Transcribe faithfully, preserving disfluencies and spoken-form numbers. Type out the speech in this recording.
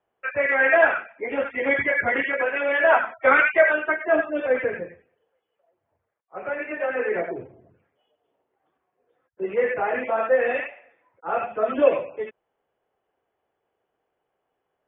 जो है ना, ये जो सीमेंट के खड़ी के बने हुए हैं ना, कांच के बन सकते हैं उसमें पैसे से, अंदर नीचे जाने देगा तू। तो ये सारी बातें आप समझो।